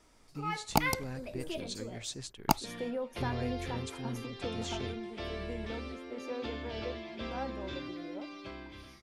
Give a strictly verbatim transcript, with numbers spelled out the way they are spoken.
These two black bitches are your sisters, who I have transformed into this shape.